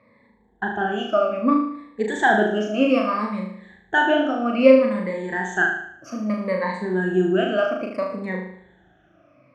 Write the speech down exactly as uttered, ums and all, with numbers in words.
Apalagi kalau memang itu sahabat gue sendiri yang ngalamin. Tapi yang kemudian menodai rasa senang dan rasa bahagia gue adalah ketika punya